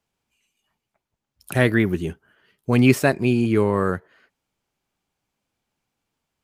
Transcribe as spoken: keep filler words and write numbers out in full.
I agree with you. When you sent me your